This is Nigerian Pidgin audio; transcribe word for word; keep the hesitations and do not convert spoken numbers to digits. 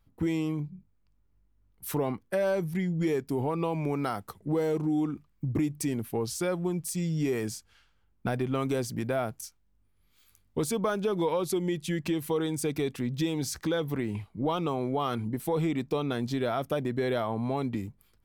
queen from everywhere to honor monarch wey rule Britain for seventy years. Na the longest be that. Osinbajo go also meet U K Foreign Secretary James Cleverly one-on-one before he return Nigeria after the burial on Monday.